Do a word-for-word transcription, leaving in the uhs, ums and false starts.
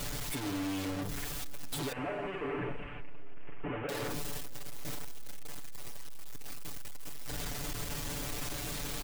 Y, y además, ¿lo ves?